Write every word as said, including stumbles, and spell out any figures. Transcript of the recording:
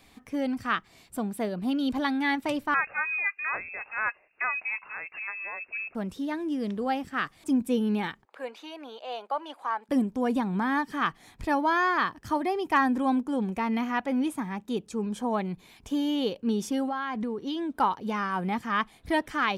ขึ้นค่ะส่งเสริมให้มีพลังงานไฟฟ้าส่วนที่ยั่งยืนด้วยค่ะจริงๆเนี่ยพื้นที่นี้เองก็มีความตื่นตัวอย่างมากค่ะเพราะว่าเขาได้มีการรวมกลุ่มกันนะคะเป็นวิสาหกิจชุมชนที่มีชื่อว่า Doing เกาะยาวนะคะเครือข่าย